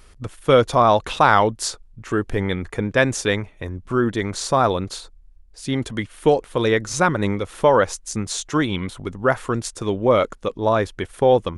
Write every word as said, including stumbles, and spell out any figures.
The fertile clouds, drooping and condensing in brooding silence, seem to be thoughtfully examining the forests and streams with reference to the work that lies before them.